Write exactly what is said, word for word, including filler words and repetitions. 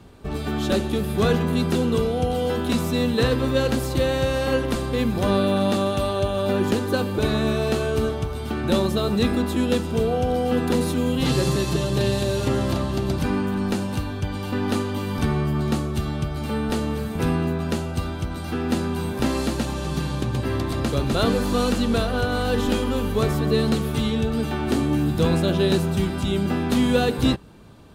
Chaque fois je crie ton nom qui s'élève vers le ciel, et moi je t'appelle. Dans un écho tu réponds, ton sourire est éternel. Comme un refrain d'image, je revois ce dernier film où dans un geste ultime tu as quitté